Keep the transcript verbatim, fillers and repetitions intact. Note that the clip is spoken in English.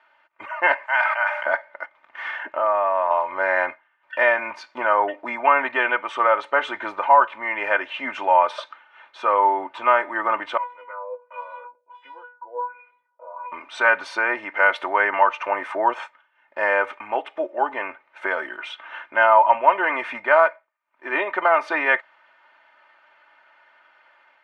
Oh, man. And, you know, we wanted to get an episode out, especially because the horror community had a huge loss. So tonight we are going to be talking about uh, Stuart Gordon. Um, sad to say, he passed away March twenty-fourth of multiple organ failures. Now, I'm wondering if he got... It didn't come out and say he had...